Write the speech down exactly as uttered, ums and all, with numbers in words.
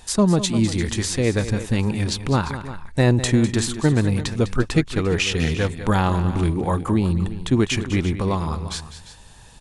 So much easier to say that a thing is black than to discriminate the particular shade of brown, blue, or green to which it really belongs.